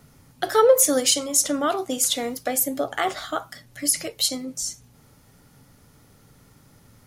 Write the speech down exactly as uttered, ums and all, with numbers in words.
A common solution is to model these terms by simple ad hoc prescriptions.